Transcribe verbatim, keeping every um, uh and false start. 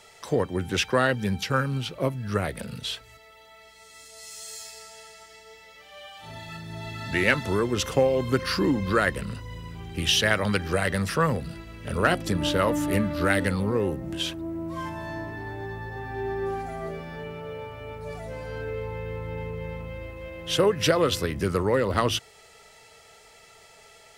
court was described in terms of dragons. The emperor was called the true dragon. He sat on the dragon throne and wrapped himself in dragon robes. So jealously did the royal house